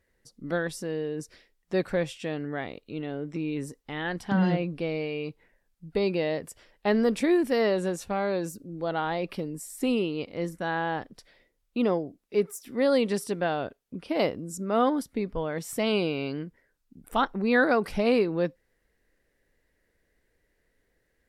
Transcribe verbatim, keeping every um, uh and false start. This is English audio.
versus the Christian right, you know, these anti-gay mm-hmm. bigots. And the truth is, as far as what I can see, is that, you know, it's really just about kids. Most people are saying we are okay with